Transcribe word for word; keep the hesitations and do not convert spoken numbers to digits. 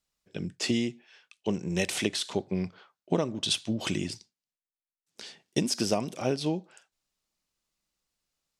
einem Tee und Netflix gucken oder ein gutes Buch lesen. Insgesamt also